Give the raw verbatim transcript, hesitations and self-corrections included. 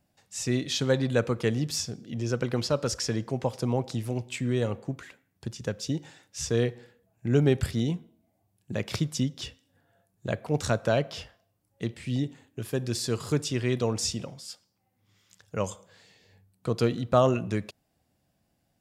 Ces chevaliers de l'apocalypse, ils les appellent comme ça parce que c'est les comportements qui vont tuer un couple petit à petit. C'est le mépris, la critique, la contre-attaque et puis le fait de se retirer dans le silence. Alors, quand euh, il parle de